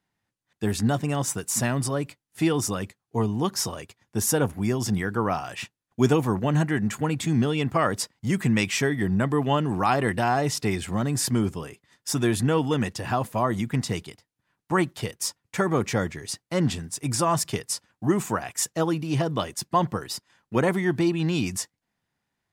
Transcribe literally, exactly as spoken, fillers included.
There's nothing else that sounds like, feels like, or looks like the set of wheels in your garage. With over one hundred twenty-two million parts, you can make sure your number one ride or die stays running smoothly. So there's no limit to how far you can take it. Brake kits, turbochargers, engines, exhaust kits, roof racks, L E D headlights, bumpers, whatever your baby needs,